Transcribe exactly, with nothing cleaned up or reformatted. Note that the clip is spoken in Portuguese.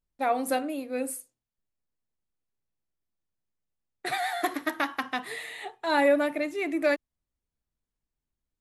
Pra uns amigos. Ah, eu não acredito. Então,